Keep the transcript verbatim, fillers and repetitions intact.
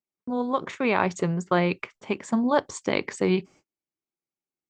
More luxury items like take some lipstick so you